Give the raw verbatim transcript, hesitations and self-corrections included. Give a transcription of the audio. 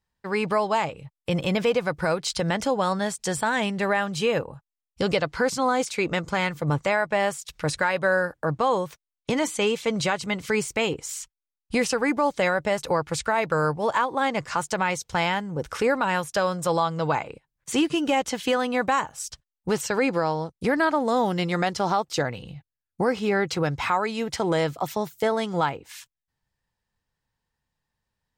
Cerebral Way, an innovative approach to mental wellness designed around you. You'll get a personalized treatment plan from a therapist, prescriber, or both in a safe and judgment-free space. Your Cerebral therapist or prescriber will outline a customized plan with clear milestones along the way, so you can get to feeling your best. With Cerebral, you're not alone in your mental health journey. We're here to empower you to live a fulfilling life.